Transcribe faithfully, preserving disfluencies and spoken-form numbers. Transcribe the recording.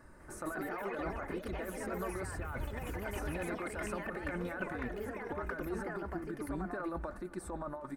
salarial é um pacote que deve ser negociado. A minha negociação pode caminhar bem. Com a camisa do clube do Inter, Alan Patrick soma nove